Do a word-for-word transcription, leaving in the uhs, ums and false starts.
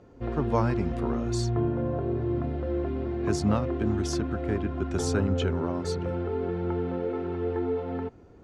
providing for us, has not been reciprocated with the same generosity.